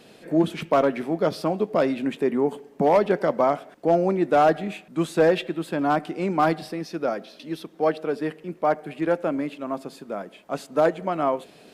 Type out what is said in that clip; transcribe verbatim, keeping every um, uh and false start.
Cursos para a divulgação do país no exterior pode acabar com unidades do SESC e do SENAC em mais de cem cidades. Isso pode trazer impactos diretamente na nossa cidade. A cidade de Manaus